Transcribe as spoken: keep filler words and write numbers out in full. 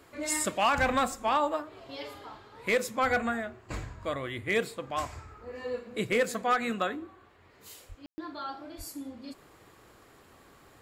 Spa ਕਰਨਾ, spa ਉਹਦਾ hair spa ਕਰਨਾ ਆ, ਕਰੋ ਜੀ ਹੇਅਰ ਸਪਾ। ਇਹ ਹੇਅਰ ਸਪਾ ਕੀ ਹੁੰਦਾ ਵੀ?